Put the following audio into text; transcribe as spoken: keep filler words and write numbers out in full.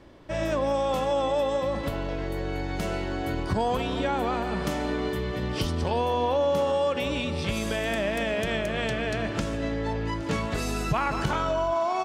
今夜は独り占めバカ